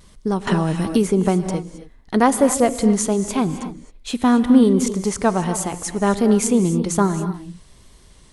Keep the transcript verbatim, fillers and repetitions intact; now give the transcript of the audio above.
Love, however, is inventive, and as they slept in the same tent, she found means to discover her sex without any seeming design.